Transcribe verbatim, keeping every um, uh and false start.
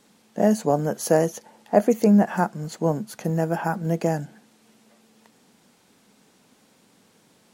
There's one that says, everything that happens once can never happen again.